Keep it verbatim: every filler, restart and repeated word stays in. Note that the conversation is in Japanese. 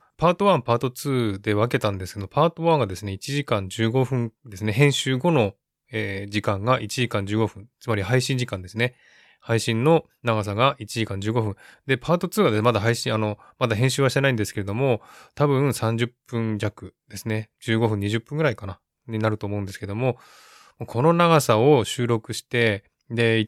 パートワン、パートツーで分けたんですけど、パートワンがですね、いちじかんじゅうごふんですね。編集後の、えー、時間がいちじかんじゅうごふん。つまり配信時間ですね。配信の長さがいちじかんじゅうごふん。で、パートツーはね、まだ配信、あの、まだ編集はしてないんですけれども、多分さんじゅっぷん弱ですね。じゅうごふん、にじゅっぷんぐらいかな。になると思うんですけども、この長さを収録して、で、